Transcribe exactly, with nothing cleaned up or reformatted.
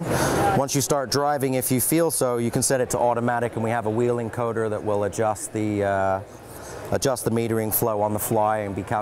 Once you start driving, if you feel so, you can set it to automatic, and we have a wheel encoder that will adjust the uh, adjust the metering flow on the fly and be calculated.